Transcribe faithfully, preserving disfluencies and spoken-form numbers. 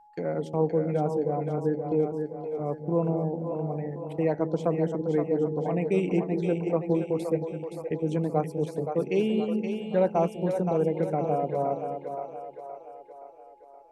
আহ, সহকর্মীরা আছে বা আমাদের তো আহ, পুরনো আহ, মানে সেই একাত্তর সাল থেকে শুরু করে এই পর্যন্ত অনেকেই এই প্রজেক্ট গুলো হোল্ড করছেন, এই প্রজন্মে কাজ করছেন। তো এই যারা কাজ করছেন তাদের একটা ডাটা বা